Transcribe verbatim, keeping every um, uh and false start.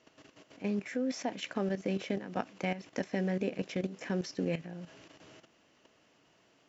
And through such conversation about death the family actually comes together.